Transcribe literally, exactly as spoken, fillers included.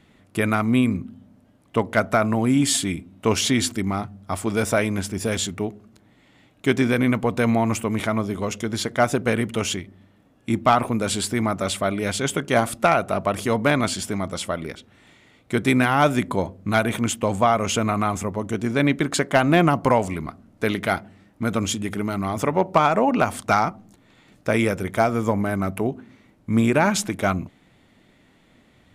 και να μην το κατανοήσει το σύστημα, αφού δεν θα είναι στη θέση του, και ότι δεν είναι ποτέ μόνος το μηχανοδηγός και ότι σε κάθε περίπτωση υπάρχουν τα συστήματα ασφαλείας, έστω και αυτά τα απαρχαιωμένα συστήματα ασφαλείας, και ότι είναι άδικο να ρίχνεις το βάρος σε έναν άνθρωπο και ότι δεν υπήρξε κανένα πρόβλημα τελικά με τον συγκεκριμένο άνθρωπο, παρόλα αυτά τα ιατρικά δεδομένα του μοιράστηκαν